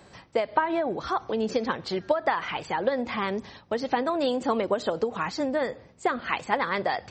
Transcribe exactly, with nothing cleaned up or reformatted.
在八月五号为您现场直播的海峡论坛，我是樊东宁，从美国首都华盛顿向海峡两岸的